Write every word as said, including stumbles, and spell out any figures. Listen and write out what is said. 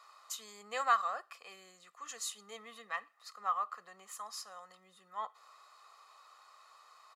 Je suis née au Maroc et du coup je suis née musulmane, puisqu'au Maroc de naissance on est musulman.